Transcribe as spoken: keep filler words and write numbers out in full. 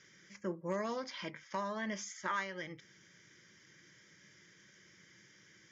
The world had fallen a silent